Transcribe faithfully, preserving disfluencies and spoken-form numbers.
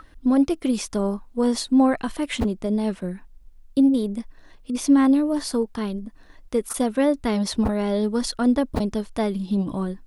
Montecristo was more affectionate than ever. Indeed, his manner was so kind that several times Morrel was on the point of telling him all.